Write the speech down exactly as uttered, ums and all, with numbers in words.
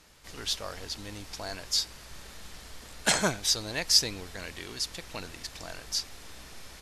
Clear star has many planets. So the next thing we're going to do is pick one of these planets.